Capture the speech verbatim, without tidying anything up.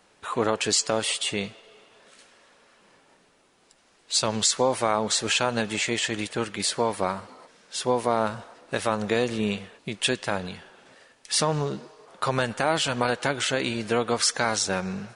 uroczystości są słowa usłyszane w dzisiejszej liturgii, słowa, słowa Ewangelii i czytań. Są komentarzem, ale także i drogowskazem